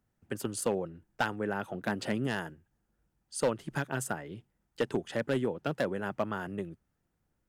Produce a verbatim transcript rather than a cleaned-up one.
เป็นโซนๆตามเวลาของการใช้งานโซนที่พักอาศัยจะถูกใช้ประโยชน์ตั้งแต่เวลาประมาณหนึ่ง